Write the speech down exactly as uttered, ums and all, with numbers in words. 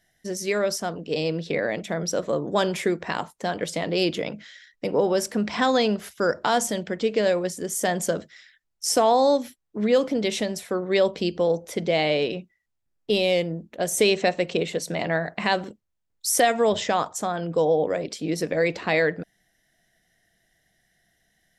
a zero-sum game here in terms of a one true path to understand aging. I think what was compelling for us in particular was this sense of solve real conditions for real people today in a safe, efficacious manner, have several shots on goal, right, to use a very tired